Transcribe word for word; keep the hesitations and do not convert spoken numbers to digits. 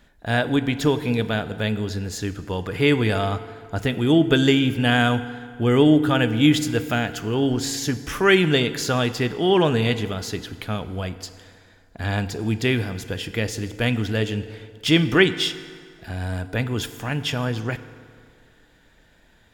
uh, we'd be talking about the Bengals in the Super Bowl. But here we are. I think we all believe now. We're all kind of used to the fact. We're all supremely excited, all on the edge of our seats. We can't wait. And we do have a special guest. It is Bengals legend Jim Breech, uh, Bengals franchise record.